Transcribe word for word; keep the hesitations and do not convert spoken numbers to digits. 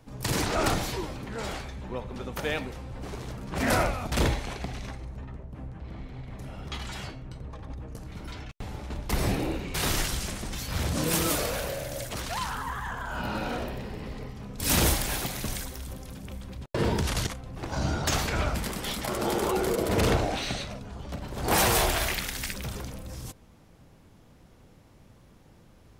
Welcome to the family.